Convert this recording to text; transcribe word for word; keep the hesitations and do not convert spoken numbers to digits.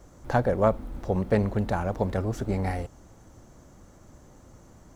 ถ้าเกิดว่าผมเป็นคุณจ๋าแล้วผมจะรู้สึกยังไง